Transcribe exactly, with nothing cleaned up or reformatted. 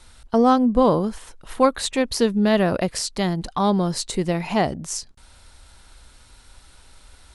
Along both, forked strips of meadow extend almost to their heads.